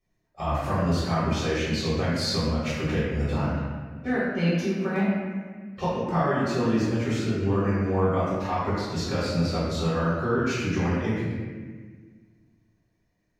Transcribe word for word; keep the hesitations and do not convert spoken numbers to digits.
uh, from this conversation. So thanks so much for taking the time. Sure. Thank you, Frank. Public power utilities interested in learning more about the topics discussed in this episode are encouraged to join A P